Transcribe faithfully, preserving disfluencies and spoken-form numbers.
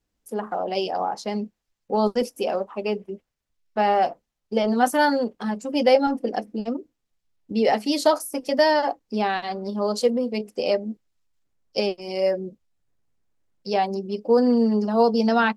اللي حواليا او عشان وظيفتي او الحاجات دي. ف لان مثلا هتشوفي دايما في الافلام بيبقى في شخص كده، يعني هو شبه باكتئاب. آم، يعني بيكون اللي هو بينام على